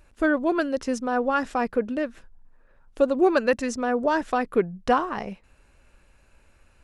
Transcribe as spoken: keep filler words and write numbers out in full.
For a woman that is my wife I could live. For the woman that is my wife I could die.